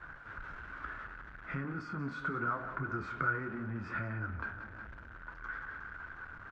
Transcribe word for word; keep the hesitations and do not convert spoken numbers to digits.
Henderson stood up with the spade in his hand.